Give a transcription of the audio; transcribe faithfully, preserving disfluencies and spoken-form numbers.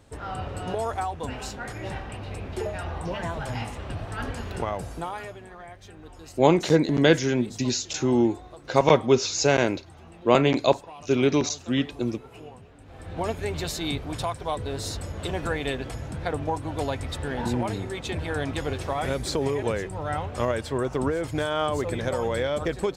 More albums. More albums. Wow. Now I have an interaction with this. One can imagine these two covered with sand running up the little street in the... One of the things you'll see, we talked about this integrated, kind of more Google-like experience. So why don't you reach in here and give it a try? Absolutely. All right, so we're at the Riv now. So we can head our way up. It puts